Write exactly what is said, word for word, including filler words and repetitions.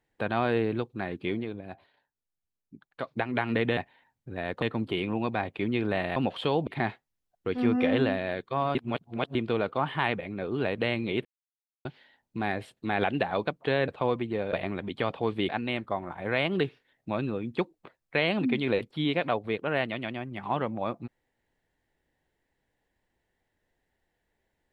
Ta nói lúc này kiểu như là có- đăng đăng đây đây là có công chuyện luôn á bà, kiểu như là có một số bạn ha, rồi chưa kể Ừ. là có ngoài ngoài team tôi là có hai bạn nữ lại đang nghỉ, mà mà lãnh đạo cấp trên thôi bây giờ bạn là bị cho thôi việc, anh em còn lại ráng đi, mỗi người một chút, ráng mà kiểu như là chia các đầu việc đó ra nhỏ nhỏ nhỏ nhỏ rồi mỗi